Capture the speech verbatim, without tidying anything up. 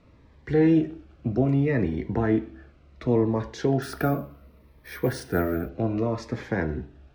Play Bonieni by Tolmatsowska Schwester on Last F M.